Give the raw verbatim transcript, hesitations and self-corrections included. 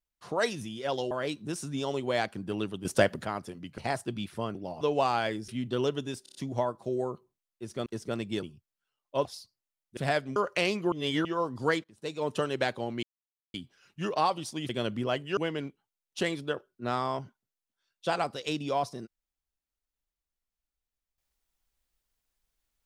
crazy. L O R. This is the only way I can deliver this type of content because it has to be fun. Otherwise, if you deliver this too hardcore, it's gonna it's gonna get me. Oops. To have you're angry, you're, you're a grape. They gonna turn it back on me. You're obviously gonna be like your women change their no. Shout out to A D Austin.